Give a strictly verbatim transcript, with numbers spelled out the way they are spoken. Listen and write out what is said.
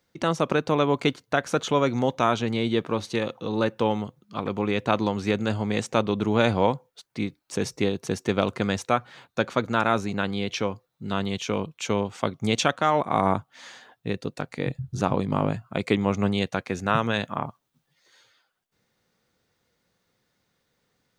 Pýtam sa preto, lebo keď tak sa človek motá, že nejde proste letom alebo lietadlom z jedného miesta do druhého, cez tie, cez tie veľké mesta, tak fakt narazí na niečo, na niečo, čo fakt nečakal a je to také zaujímavé. Aj keď možno nie je také známe. A...